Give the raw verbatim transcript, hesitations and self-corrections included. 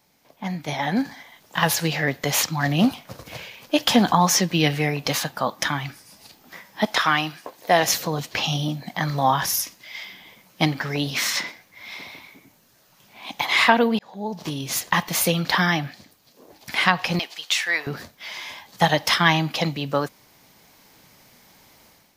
And then, as we heard this morning, it can also be a very difficult time. A time that is full of pain and loss and grief. And how do we hold these at the same time? How can it be true that a time can be both